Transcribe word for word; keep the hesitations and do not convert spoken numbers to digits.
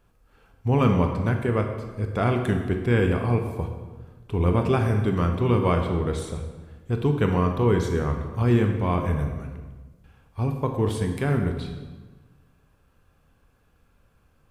Molemmat näkevät, että L kymmenen T ja alfa tulevat lähentymään tulevaisuudessa ja tukemaan toisiaan aiempaa enemmän. Alfa-kurssin käynyt